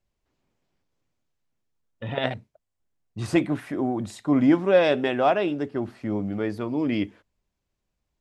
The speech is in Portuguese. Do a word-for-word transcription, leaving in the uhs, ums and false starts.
É, dizem que o, fi- o, diz que o livro é melhor ainda que o filme, mas eu não li.